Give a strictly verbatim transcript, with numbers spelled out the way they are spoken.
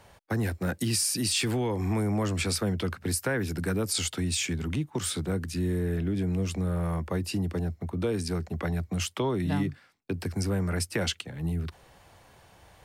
Понятно. Из, из чего мы можем сейчас с вами только представить и догадаться, что есть еще и другие курсы, да, где людям нужно пойти непонятно куда и сделать непонятно что. Да. И это так называемые растяжки. Они вот